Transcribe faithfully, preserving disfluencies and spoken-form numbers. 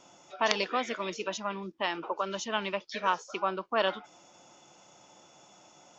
Fare le cose come si facevano un tempo, quando c'erano i vecchi passi, quando qua era tut